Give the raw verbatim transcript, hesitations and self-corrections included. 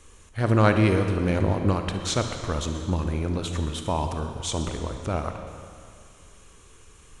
I have an idea that a man ought not to accept present money unless from his father or somebody like that.